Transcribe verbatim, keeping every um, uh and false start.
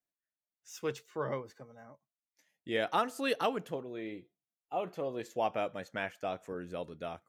Switch Pro is coming out. Yeah, honestly, I would totally, I would totally swap out my Smash dock for a Zelda dock.